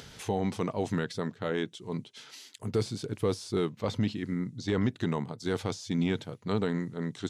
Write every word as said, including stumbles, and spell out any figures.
Form von Aufmerksamkeit und, und das ist etwas, was mich eben sehr mitgenommen hat, sehr fasziniert hat. Ne? Dann, dann kriegst